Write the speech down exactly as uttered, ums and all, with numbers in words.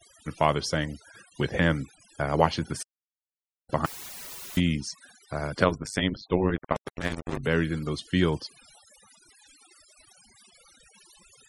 and Father sang with him. Uh, watches the behind the trees, uh, tells the same story about the men who were buried in those fields.